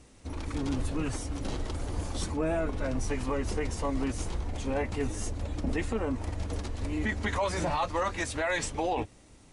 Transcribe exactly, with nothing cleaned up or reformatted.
With square and six by six on this track is different. Because it's hard work, it's very small.